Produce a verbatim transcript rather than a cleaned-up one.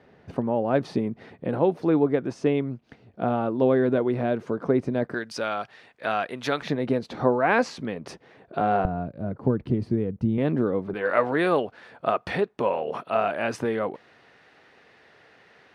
from all I've seen. And hopefully we'll get the same uh, lawyer that we had for Clayton Echard's uh, uh, injunction against harassment uh, uh, court case. They had Deandra over there, a real uh, pit bull, uh, as they are.